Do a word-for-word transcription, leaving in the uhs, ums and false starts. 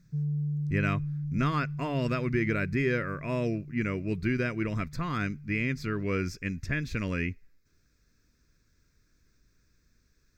You know, not, oh, that would be a good idea, or, oh, you know, we'll do that, we don't have time. The answer was intentionally,